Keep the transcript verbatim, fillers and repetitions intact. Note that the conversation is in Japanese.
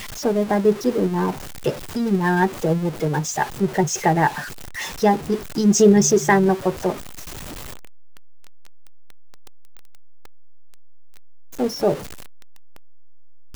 それができるなって、いいなって思ってました。昔から。いや、地主さんのこと。そうそう。